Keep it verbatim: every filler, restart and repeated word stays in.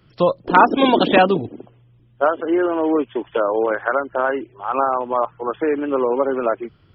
to taas ma maqashay adigu taas iyaduna way joogtaa oo way xiran tahay macnaha ma fulashay min loo maray laakiin